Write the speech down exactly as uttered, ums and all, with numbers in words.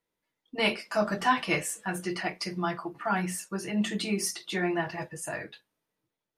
Nick Kokotakis as Detective Michael Price was introduced during that episode.